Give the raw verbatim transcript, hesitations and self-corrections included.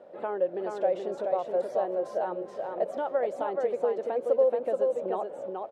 current administration took office, and um, it's not very scientifically defensible because it's not